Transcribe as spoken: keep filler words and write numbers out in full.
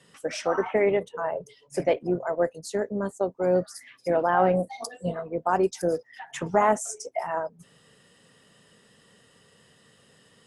for a shorter period of time so that you are working certain muscle groups, you're allowing, you know, your body to, to rest. Um,